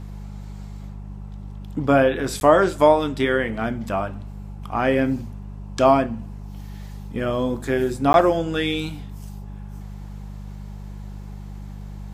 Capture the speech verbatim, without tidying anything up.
But as far as volunteering, I'm done. I am done. You know, because not only